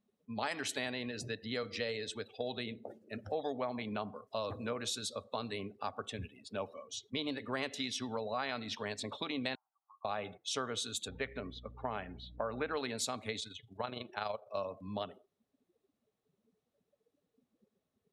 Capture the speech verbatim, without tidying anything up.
My understanding is that D O J is withholding an overwhelming number of notices of funding opportunities, N O F Os, meaning that grantees who rely on these grants, including men who provide services to victims of crimes, are literally in some cases running out of money.